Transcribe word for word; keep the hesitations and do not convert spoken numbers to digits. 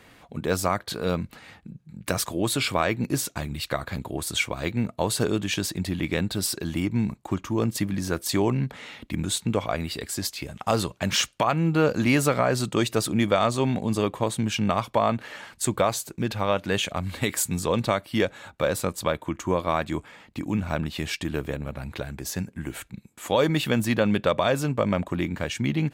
Und er sagt, das große Schweigen ist eigentlich gar kein großes Schweigen. Außerirdisches, intelligentes Leben, Kulturen, Zivilisationen, die müssten doch eigentlich existieren. Also eine spannende Lesereise durch das Universum, unsere kosmischen Nachbarn, zu Gast mit Harald Lesch am nächsten Sonntag hier bei S R zwei Kulturradio. Die unheimliche Stille werden wir dann ein klein bisschen lüften. Ich freue mich, wenn Sie dann mit dabei sind bei meinem Kollegen Kai Schmieding.